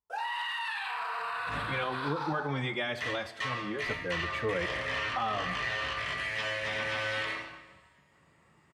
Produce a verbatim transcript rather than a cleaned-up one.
You know, working with you guys for the last twenty years up there in Detroit. Um,